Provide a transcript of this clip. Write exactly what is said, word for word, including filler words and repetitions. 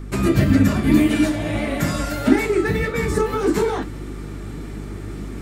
Ladies, let me make some noise. Come on.